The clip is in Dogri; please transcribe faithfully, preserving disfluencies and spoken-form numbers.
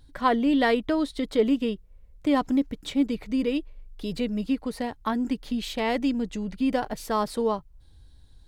खाल्ली लाइटहाउस च चली गेई ते अपने पिच्छें दिखदी रेही की जे मिगी कुसै अनदिक्खी शैऽ दी मजूदगी दा ऐह्सास होआ।